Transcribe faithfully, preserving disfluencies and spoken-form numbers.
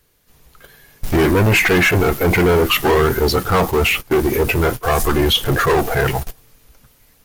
The administration of Internet Explorer is accomplished through the Internet Properties Control Panel.